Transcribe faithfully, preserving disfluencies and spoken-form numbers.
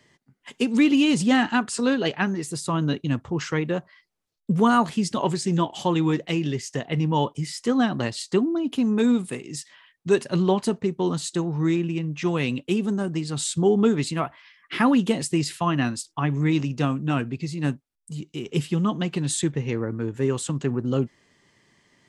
It really is. Yeah, absolutely. And it's the sign that, you know, Paul Schrader, while he's not obviously not Hollywood A-lister anymore, is still out there, still making movies that a lot of people are still really enjoying, even though these are small movies. You know, how he gets these financed, I really don't know, because, you know, if you're not making a superhero movie or something with low,